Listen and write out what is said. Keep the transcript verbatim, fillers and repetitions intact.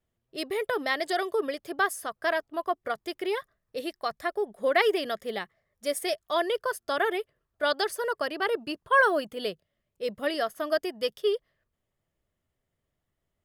Event ମ୍ୟାନେଜରଙ୍କୁ ମିଳିଥିବା ସକାରାତ୍ମକ ପ୍ରତିକ୍ରିୟା ଏହି କଥାକୁ ଘୋଡ଼ାଇ ଦେଇନଥିଲା ଯେ ସେ ଅନେକ ସ୍ତରରେ ପ୍ରଦର୍ଶନ କରିବାରେ ବିଫଳ ହୋଇଥିଲେ। ଏଭଳି ଅସଙ୍ଗତି ଦେଖି